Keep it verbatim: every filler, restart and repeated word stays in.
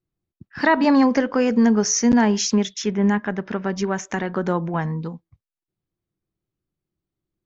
"Hrabia miał tylko jednego syna i śmierć jedynaka doprowadziła starego do obłędu."